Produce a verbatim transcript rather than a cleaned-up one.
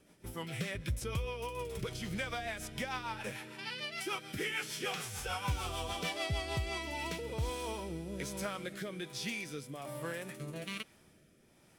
from head to toe, but you've never asked God to pierce your soul. It's time to come to Jesus, my friend.